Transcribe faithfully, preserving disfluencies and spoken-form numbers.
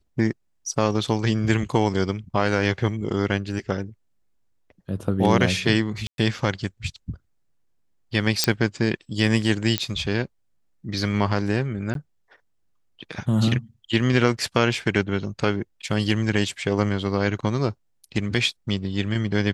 Bir sağda solda indirim kovalıyordum. Hala yapıyorum da öğrencilik hali. E tabii O ara illaki. şey şey fark etmiştim. Yemek sepeti yeni girdiği için şeye bizim mahalleye mi ne? Hı hı. yirmi, yirmi liralık sipariş veriyordu ben. Tabii şu an yirmi liraya hiçbir şey alamıyoruz, o da ayrı konu da. yirmi beş miydi yirmi miydi öyle